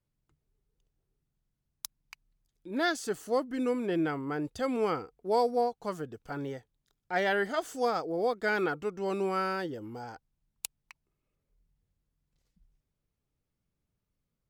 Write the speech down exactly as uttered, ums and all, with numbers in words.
Nɛɛsefoɔ binom nenam mantam a wɔrewɔ covid panneɛ. Ayarehwɛfoɔ a wɔwɔ Ghana dodoɔ no ara yɛ mmaa.